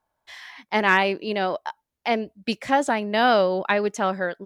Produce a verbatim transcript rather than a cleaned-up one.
And I, you know, and because I know, I would tell her,